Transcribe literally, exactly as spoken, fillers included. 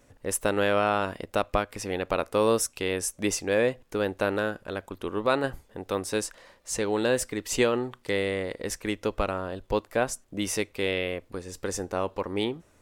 esta nueva etapa que se viene para todos, que es diecinueve, tu ventana a la cultura urbana. Entonces, según la descripción que he escrito para el podcast, dice que pues es presentado por mí,